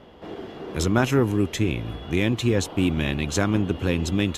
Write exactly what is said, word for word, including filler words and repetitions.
As a matter of routine, the N T S B men examined the plane's maintenance